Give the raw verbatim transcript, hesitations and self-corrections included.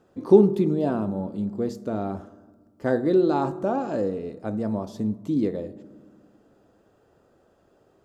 Continuiamo in questa carrellata e andiamo a sentire